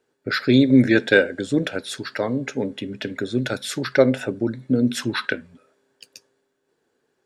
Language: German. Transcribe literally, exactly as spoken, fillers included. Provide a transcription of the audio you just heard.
Beschrieben wird der Gesundheitszustand und die mit dem Gesundheitszustand verbundenen Zustände.